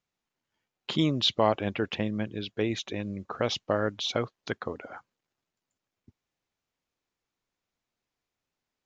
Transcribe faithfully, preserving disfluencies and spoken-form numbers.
Keenspot Entertainment is based in Cresbard, South Dakota.